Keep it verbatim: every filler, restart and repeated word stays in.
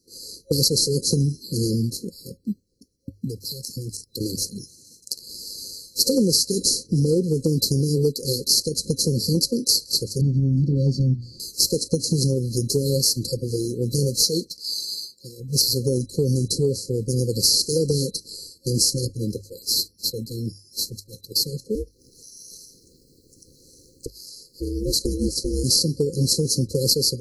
partial selection, and uh, the path dimension. Starting with sketch mode, we're going to now look at sketch picture enhancements. So if any of you are utilizing sketch pictures in order to draw some type of a organic shape, uh, this is a very cool new tool for being able to scale that and snap it into place. So again, switch back to the software. And that's going to go through a simple insertion process of